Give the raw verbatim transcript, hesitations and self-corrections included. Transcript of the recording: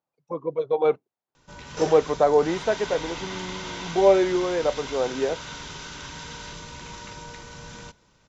Pues como, como el, como el protagonista, que también es un bodrio de la personalidad.